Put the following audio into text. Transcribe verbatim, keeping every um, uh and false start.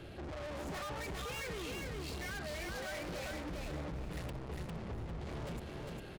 Strawberry Strawberry